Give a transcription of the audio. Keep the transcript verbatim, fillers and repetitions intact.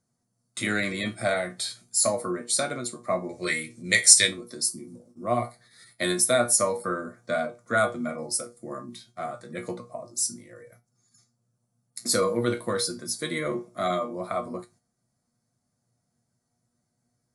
During the impact, sulfur-rich sediments were probably mixed in with this new molten rock, and it's that sulfur that grabbed the metals that formed uh, the nickel deposits in the area. So over the course of this video, uh, we'll have a look